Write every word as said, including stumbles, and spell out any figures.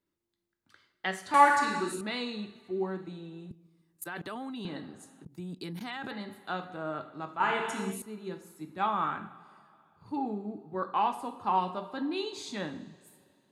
Astarte was made for the Zidonians, the inhabitants of the Leviathan city of Sidon, who were also called the Phoenicians.